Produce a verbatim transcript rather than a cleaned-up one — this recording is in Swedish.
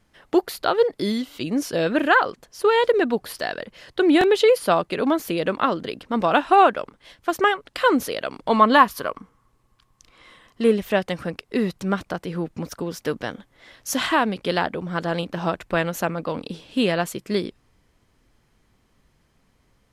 Bokstaven Y finns överallt. Så är det med bokstäver. De gömmer sig i saker och man ser dem aldrig. Man bara hör dem. Fast man kan se dem om man läser dem. Lillefröten sjönk utmattat ihop mot skolstubben. Så här mycket lärdom hade han inte hört på en och samma gång i hela sitt liv.